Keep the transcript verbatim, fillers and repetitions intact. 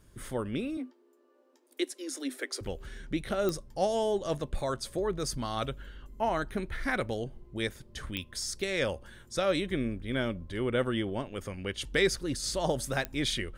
For me, it's easily fixable, because all of the parts for this mod are compatible with Tweak Scale. So you can, you know, do whatever you want with them, which basically solves that issue.